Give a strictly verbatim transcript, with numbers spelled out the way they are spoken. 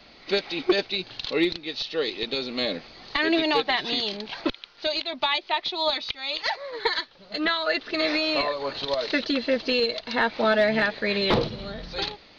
fifty fifty, or you can get straight. It doesn't matter. I don't even know what that means. So either bisexual or straight? No, it's going to be fifty fifty, half water, half radiation.